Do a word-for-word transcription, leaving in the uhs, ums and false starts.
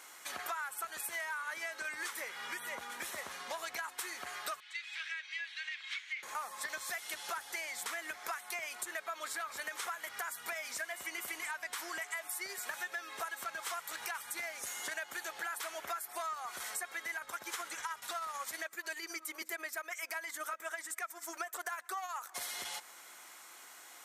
Pas, ça ne sert à rien de lutter, lutter, lutter. Mon regard tue, donc tu ferais mieux de l'éviter. Oh, je ne fais qu'épater, je mets le paquet. Tu n'es pas mon genre, je n'aime pas les tasse-pay. J'en ai fini, fini avec vous les M C. Je n'avais même pas de fan de votre quartier. Je n'ai plus de place dans mon passeport. C'est pédé la droite qui font du hardcore. Je n'ai plus de limite, imité mais jamais égalé. Je rapperai jusqu'à vous vous mettre d'accord.